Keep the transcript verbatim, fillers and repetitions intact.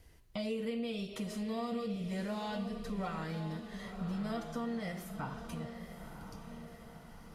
È il remake sonoro di The Road to Ruin di Norton F. Baker.